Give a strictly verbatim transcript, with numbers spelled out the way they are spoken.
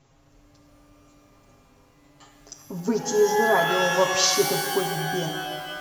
выйти из радио вообще тупой сбер